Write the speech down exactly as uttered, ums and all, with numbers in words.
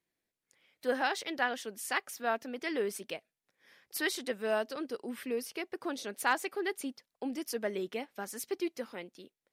Du hörst in dieser schon sechs Wörter mit den Lösungen. Zwischen den Wörtern und den Auflösungen bekommst du noch zehn Sekunden Zeit, um dir zu überlegen, was es bedeuten könnte.